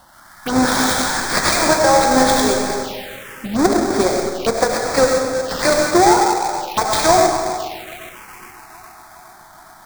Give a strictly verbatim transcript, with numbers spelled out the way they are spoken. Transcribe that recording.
Вы должны жить. Мысли – это все, все то, о чем